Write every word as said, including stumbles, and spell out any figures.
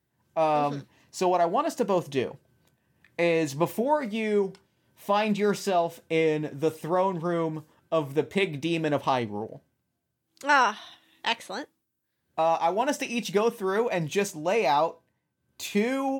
Um, mm-hmm. So what I want us to both do is, before you find yourself in the throne room of the pig demon of Hyrule. Ah, excellent. Uh, I want us to each go through and just lay out two